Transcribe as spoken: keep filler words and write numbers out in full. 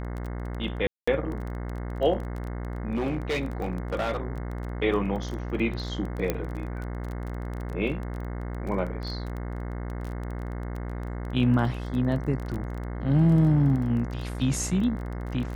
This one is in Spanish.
y perderlo, o nunca encontrarlo pero no sufrir su pérdida. ¿Eh? ¿Cómo la ves? Imagínate tú. Mm, difícil, difícil.